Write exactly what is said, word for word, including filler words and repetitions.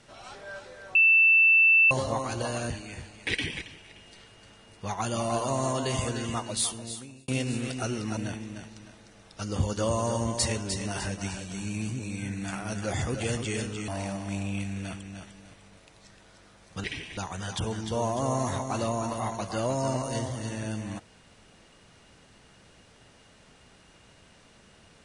وعلى وعلى آله المعصومين المن الهداة المهديين الحجج الآمين لعنة الله على أعدائهم